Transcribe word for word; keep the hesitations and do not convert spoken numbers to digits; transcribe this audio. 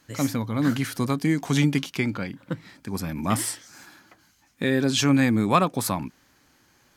神様からのギフトだという個人的見解でございます、えー、ラジオネームわらこさん。